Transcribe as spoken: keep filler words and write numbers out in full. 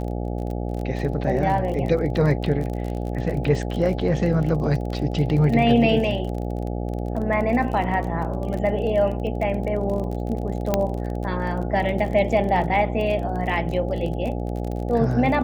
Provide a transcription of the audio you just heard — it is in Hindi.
कैसे पता यार, याद है क्या? एकदम एकदम एक्यूरेट ऐसे गेस किया है कि ऐसे मतलब चीटिंग वीटिंग नहीं करनी नहीं है? नहीं, मैंने ना पढ़ा था, मतलब ए- एक टाइम पे वो कुछ तो करंट अफेयर चल रहा था ऐसे अ, राज्यों को लेके, तो उसमें हाँ ना